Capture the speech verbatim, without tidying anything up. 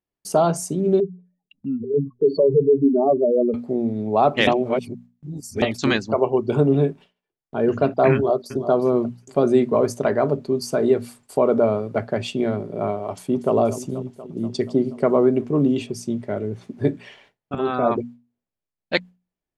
Só assim, né? Hum. O pessoal rebobinava ela com um lápis, É, um, um é isso mesmo. ficava rodando, né? Aí eu catava o lápis, tentava fazer igual, estragava tudo, saía fora da, da caixinha a, a fita lá, assim, e tinha que acabar indo pro lixo, assim, cara. Ah, Mancada. é